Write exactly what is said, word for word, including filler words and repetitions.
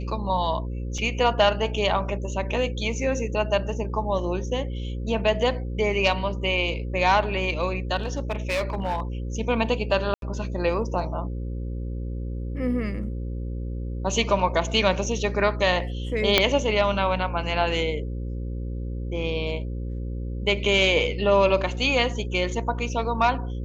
como, sí tratar de que, aunque te saque de quicio, sí tratar de ser como dulce y en vez de, de, digamos, de pegarle o gritarle súper feo, como simplemente quitarle las cosas que le gustan, ¿no? Ujú. Así como castigo. Entonces yo creo que eh, Sí. esa sería una buena manera de, de, de que lo, lo castigues y que él sepa que hizo algo mal